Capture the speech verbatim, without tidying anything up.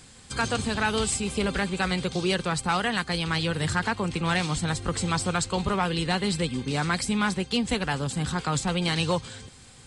catorce grados y cielo prácticamente cubierto hasta ahora en la calle Mayor de Jaca. Continuaremos en las próximas horas con probabilidades de lluvia. Máximas de quince grados en Jaca o Sabiñánigo.